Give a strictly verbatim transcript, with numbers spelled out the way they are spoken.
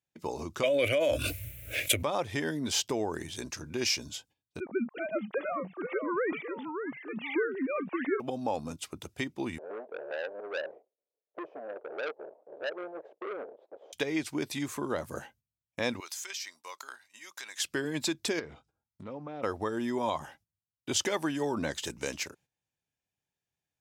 people who call it home. It's about hearing the stories and traditions that have been passed down for generations and sharing unforgettable moments with the people you Fishing like a local is having an experience that stays with you forever. And with Fishing Booker, you can experience it too, no matter where you are. Discover your next adventure.